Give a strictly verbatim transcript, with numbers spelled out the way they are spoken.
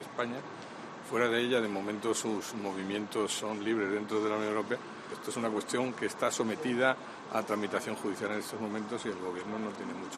España. Fuera de ella, de momento, sus movimientos son libres dentro de la Unión Europea. Esto es una cuestión que está sometida a tramitación judicial en estos momentos y el Gobierno no tiene mucho.